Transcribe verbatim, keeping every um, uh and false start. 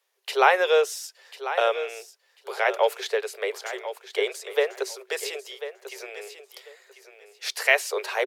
kleineres, kleineres ähm, breit aufgestelltes Mainstream-Games-Event, das so ein bisschen die, diesen Stress und Hype